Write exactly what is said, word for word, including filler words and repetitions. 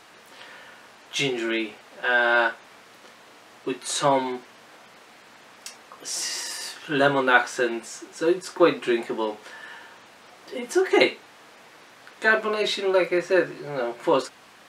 gingery uh, with some lemon accents, so it's quite drinkable. It's okay. Carbonation, like I said, you know, first